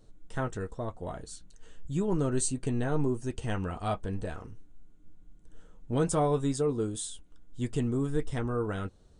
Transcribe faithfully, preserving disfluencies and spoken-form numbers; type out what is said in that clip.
counterclockwise. You will notice you can now move the camera up and down. Once all of these are loose, you can move the camera around